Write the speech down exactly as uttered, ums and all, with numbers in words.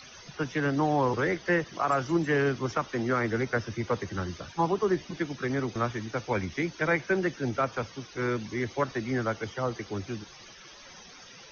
Cele nouă proiecte ar ajunge cu șapte milioane de lei ca să fie toate finalizate. Am avut o discuție cu premierul la ședința coaliției, era extrem de cântat și a spus că e foarte bine dacă și alte consiliuri